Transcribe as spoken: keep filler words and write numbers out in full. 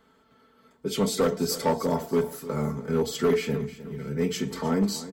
I just want to start this talk off with uh, an illustration. You know, in ancient times,